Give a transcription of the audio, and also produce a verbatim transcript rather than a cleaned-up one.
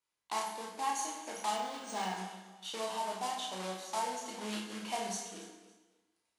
After passing the final exam, she'll have a Bachelor of Science degree in chemistry.